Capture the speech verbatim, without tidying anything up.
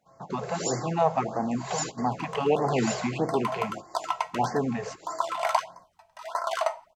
Total, es un apartamento, más que todos los edificios, porque hacen de